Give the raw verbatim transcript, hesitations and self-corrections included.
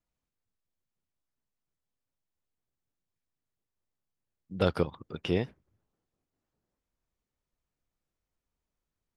D'accord, ok.